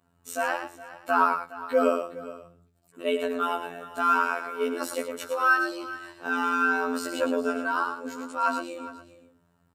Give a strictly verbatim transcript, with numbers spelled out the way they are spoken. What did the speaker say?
se, tak, k, který tady máme. Tak jedna z těch očkování, uh, myslím, že Moderna už vytváří